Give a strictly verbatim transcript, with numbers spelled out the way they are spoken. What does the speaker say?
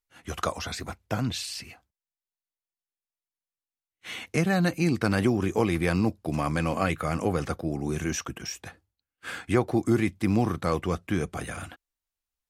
jotka osasivat tanssia. Eräänä iltana juuri Olivian nukkumaan menoaikaan ovelta kuului ryskytystä. Joku yritti murtautua työpajaan.